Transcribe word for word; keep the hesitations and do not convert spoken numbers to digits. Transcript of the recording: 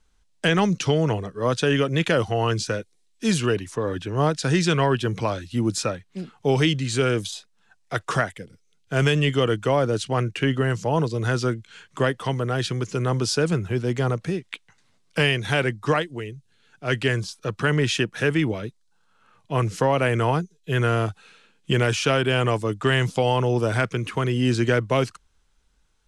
And I'm torn on it, right? So you got Nicho Hynes that is ready for Origin, right? So he's an Origin player, you would say, mm. or he deserves a crack at it. And then you got a guy that's won two grand finals and has a great combination with the number seven, who they're going to pick, and had a great win against a premiership heavyweight on Friday night in a, you know, showdown of a grand final that happened twenty years ago. Both